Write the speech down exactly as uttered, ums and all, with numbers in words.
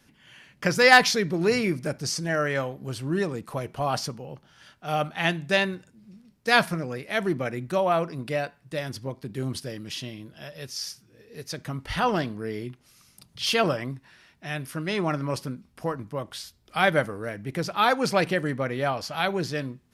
because they actually believed that the scenario was really quite possible. Um, and then definitely everybody go out and get Dan's book, The Doomsday Machine. It's, it's a compelling read, chilling, and for me, one of the most important books I've ever read, because I was like everybody else. I was in